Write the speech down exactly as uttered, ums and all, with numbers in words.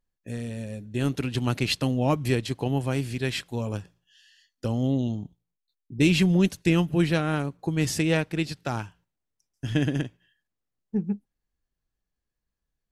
é, dentro de uma questão óbvia de como vai vir a escola. Então, desde muito tempo já comecei a acreditar.